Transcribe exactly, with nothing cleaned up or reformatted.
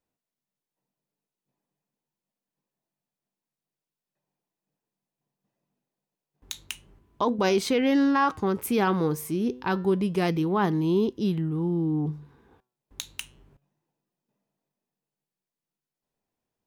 Ọgbà ìṣeré ńlá kan tí a mọ̀ sí Agodi Garden wà ní ìlú